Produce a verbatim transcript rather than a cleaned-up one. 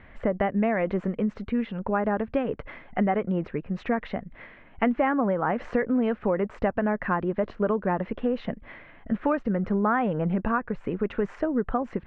said that marriage is an institution quite out of date, and that it needs reconstruction. And family life certainly afforded Stepan Arkadyevitch little gratification, and forced him into lying and hypocrisy, which was so repulsive